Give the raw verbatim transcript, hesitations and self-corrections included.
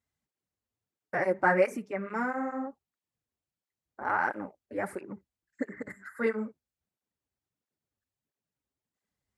Eh, Pavés y quién más. Ah, no, ya fuimos. Fuimos.